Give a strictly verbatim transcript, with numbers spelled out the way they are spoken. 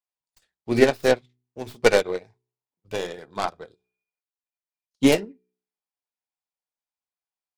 pudiera ser un superhéroe de Marvel, ¿quién